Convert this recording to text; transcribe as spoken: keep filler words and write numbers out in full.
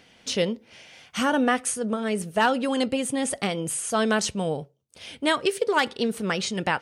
how to maximize value in a business, and so much more. Now, if you'd like information about